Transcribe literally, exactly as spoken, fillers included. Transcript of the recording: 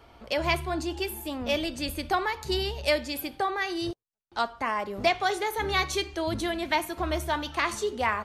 Eu respondi que sim. Ele disse, toma aqui. Eu disse, toma aí, otário. Depois dessa minha atitude, o universo começou a me castigar.